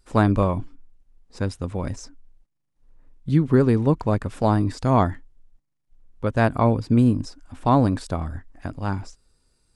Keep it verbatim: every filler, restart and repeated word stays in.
"Flambeau," says the voice. "You really look like a flying star. But that always means a falling star at last."